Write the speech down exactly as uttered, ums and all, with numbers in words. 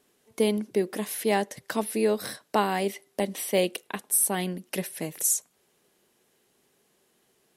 Nodyn bywgraffiad cofiwch baedd benthyg Atsain Griffiths.